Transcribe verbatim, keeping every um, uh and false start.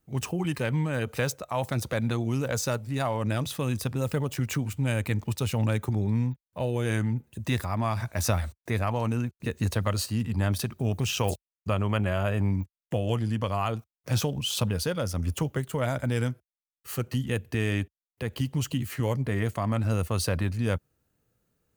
utrolig grimme plastaffaldsbande derude. Altså, vi har jo nærmest fået etableret femogtyve tusind genbrugsstationer i kommunen, og øh, det rammer, altså, det rammer jo ned, jeg, jeg tager godt at sige, i nærmest et åbent sår, der nu man er en borgerlig liberal person, som jeg selv er, som vi to begge to er, Annette, fordi at øh, der gik måske fjorten dage, fra man havde fået sat et lille